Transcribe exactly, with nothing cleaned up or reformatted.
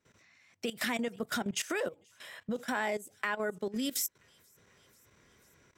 they kind of become true because our beliefs